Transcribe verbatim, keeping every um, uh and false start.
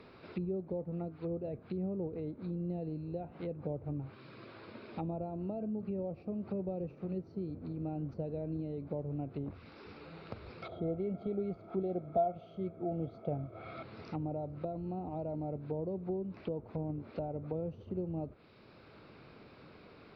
প্রিয় ঘটনাগুলোর একটি হলো এই ইন্না লিল্লাহ এর ঘটনা। আমার আম্মার মুখে অসংখ্যবার শুনেছি ঈমান জাগা নিয়ে এই ঘটনাটি। সেদিন ছিল স্কুলের বার্ষিক অনুষ্ঠান। আমার আব্বা আম্মা আর আমার বড় বোন, তখন তার বয়স ছিল মাত্র